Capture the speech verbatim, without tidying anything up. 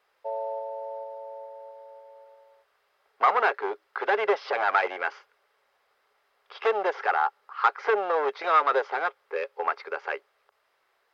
まもなく下り列車が参ります。危険ですから白線の内側まで下がってお待ちください。